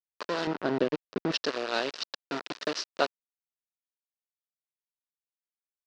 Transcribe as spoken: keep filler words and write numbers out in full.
Korn an der richtigen Stelle reift und die Festplatte